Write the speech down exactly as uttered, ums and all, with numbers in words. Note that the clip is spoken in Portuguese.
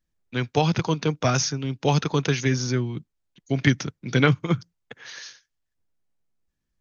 Não importa quanto tempo passe, não importa quantas vezes eu compita, entendeu?